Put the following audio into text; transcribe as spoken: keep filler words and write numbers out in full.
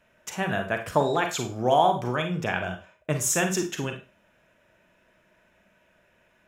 antenna that collects raw brain data and sends it to an